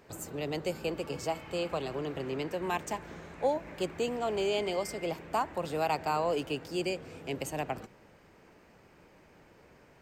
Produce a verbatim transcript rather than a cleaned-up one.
Simplemente gente que ya esté con algún emprendimiento en marcha o que tenga una idea de negocio que la está por llevar a cabo y que quiere empezar a partir.